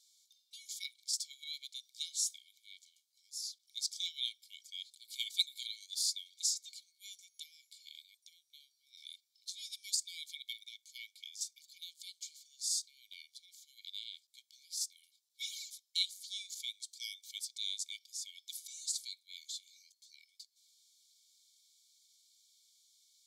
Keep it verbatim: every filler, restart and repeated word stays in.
No offence to whoever did this, though, however, because when it's clearing up properly... Okay, I think we're getting all this now. This is looking weirdly dark here, and I don't know why. Do you know the most annoying thing about that prank is I've got an inventory full of snow now. I'm just going to throw it in here. Goodbye, snow. We have a few things planned for today's episode. The first thing we actually have planned...